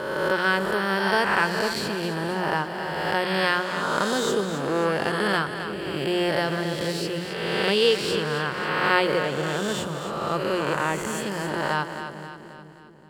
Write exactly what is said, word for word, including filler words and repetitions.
ꯑꯇꯣꯞꯄ ꯇꯥꯡꯀꯛꯁꯤꯒꯤ ꯃꯅꯨꯡꯗ ꯀꯟꯌꯥ ꯑꯃꯁꯨꯡ ꯕꯣꯔ ꯑꯗꯨꯅ ꯚꯦꯗ ꯃꯟꯇ꯭ꯔꯁꯤꯡ ꯃꯌꯦꯛ ꯁꯦꯡꯅ ꯍꯥꯏꯒꯗꯕꯅꯤ ꯑꯃꯁꯨꯡ ꯃꯈꯣꯏꯒꯤ ꯑꯔꯊꯁꯤꯡ ꯑꯗꯨꯗ